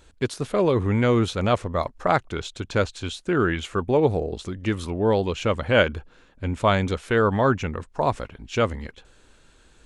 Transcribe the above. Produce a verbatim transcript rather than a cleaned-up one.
It's the fellow who knows enough about practice to test his theories for blowholes that gives the world a shove ahead and finds a fair margin of profit in shoving it.